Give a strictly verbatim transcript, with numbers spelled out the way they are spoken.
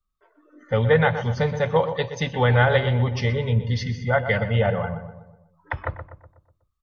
Zeudenak zuzentzeko ez zituen ahalegin gutxi egin Inkisizioak Erdi Aroan.